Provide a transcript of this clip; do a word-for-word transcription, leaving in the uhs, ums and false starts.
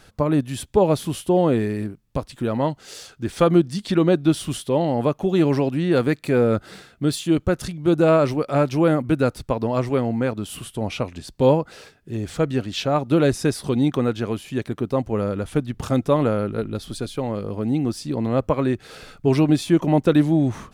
parler du sport à Souston et particulièrement des fameux dix kilomètres de Souston. On va courir aujourd'hui avec euh, monsieur Patrick Bedat, adjoint, Bedat, pardon, adjoint au maire de Souston en charge des sports, et Fabien Richard de la S S Running qu'on a déjà reçu il y a quelques temps pour la, la fête du printemps, la, la, l'association euh, Running aussi. On en a parlé. Bonjour messieurs, comment allez-vous ?